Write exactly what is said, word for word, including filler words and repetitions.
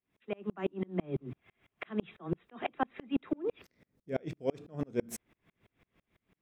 Schlägen bei Ihnen melden. Kann ich sonst noch etwas für Sie tun? Ja, ich bräuchte noch ein Rezept.